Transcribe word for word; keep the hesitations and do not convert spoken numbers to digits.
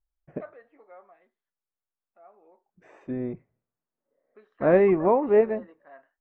Acabei de jogar mais. Tá louco. Sim. Aí, vamos ver, né? Dele, cara.